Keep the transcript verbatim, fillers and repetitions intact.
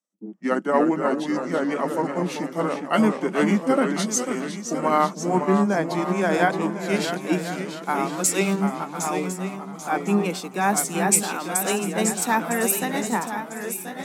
Ya dawo Najeriya ne a farkon shekarar alif da ɗari tara da casa'in kuma mobin Najeriya ya ɗauke shi aiki a matsayin kafin ya shiga siyasa a matsayin ɗan takarar sanata.